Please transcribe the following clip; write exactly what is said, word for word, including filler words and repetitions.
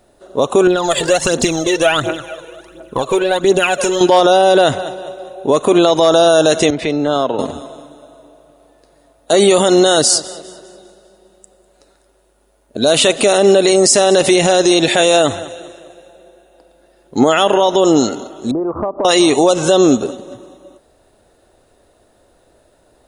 وكل محدثة بدعة وكل بدعة ضلالة وكل ضلالة في النار. أيها الناس، لا شك أن الإنسان في هذه الحياة معرض للخطأ والذنب،